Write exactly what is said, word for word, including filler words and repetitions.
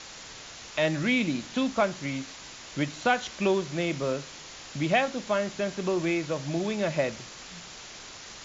And really, two countries with such close neighbors, we have to find sensible ways of moving ahead.